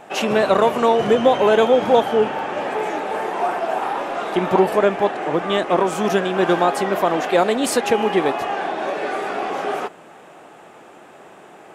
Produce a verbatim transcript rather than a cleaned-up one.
Číme rovnou mimo ledovou plochu. Tím průchodem pod hodně rozzuřenými domácími fanoušky. A není se čemu divit.